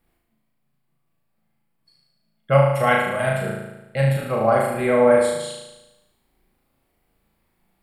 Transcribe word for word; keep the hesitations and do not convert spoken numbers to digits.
Don't try to enter into the life of the oasis.